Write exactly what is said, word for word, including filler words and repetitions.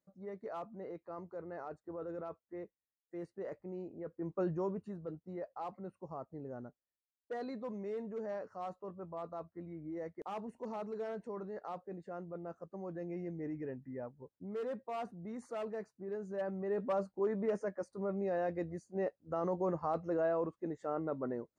ये है कि आपने एक काम करना है, आज के बाद अगर आपके फेस पे एक्नी या पिंपल जो भी चीज़ बनती है, आपने उसको हाथ नहीं लगाना। पहली तो मेन जो है खास तौर पे बात आपके लिए ये है कि आप उसको हाथ लगाना छोड़ दें, आपके निशान बनना खत्म हो जाएंगे, ये मेरी गारंटी है आपको। मेरे पास बीस साल का एक्सपीरियंस है, मेरे पास कोई भी ऐसा कस्टमर नहीं आया कि जिसने दानों को हाथ लगाया और उसके निशान ना बने हो।